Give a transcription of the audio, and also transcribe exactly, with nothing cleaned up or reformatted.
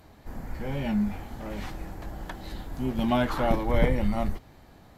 Okay, and I move the mics out of the way and not